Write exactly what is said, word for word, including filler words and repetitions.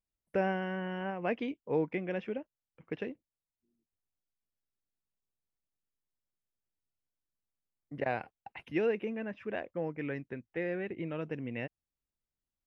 Está Baki o Kengan Ashura, ¿los cachai? Ya, es que yo de Kengan Ashura como que lo intenté de ver y no lo terminé.